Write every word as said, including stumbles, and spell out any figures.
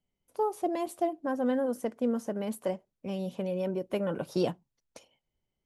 Todo semestre, más o menos el séptimo semestre en ingeniería en biotecnología.